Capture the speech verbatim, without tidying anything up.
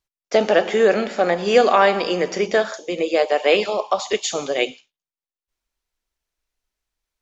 Temperatueren fan in hiel ein yn 'e tritich binne earder regel as útsûndering.